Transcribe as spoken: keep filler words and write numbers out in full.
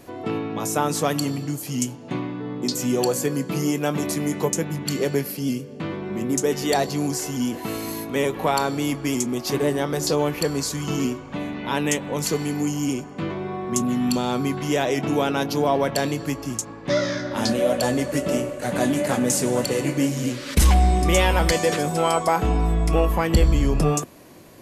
Masanso anyim du fie. Inti ye wose mi pie na metumi kope bibi ebe fie. Meni beji aji usi. Me kwa mi be me chere nya me se wonhwe me su yi. Ane onso mi mu yi. Mini ma mi bia edu anajo a wadani peti. Ane odani peti kakalika me se woderi be yi. Me ana me de me ho aba. Mo fanye mi yo mo.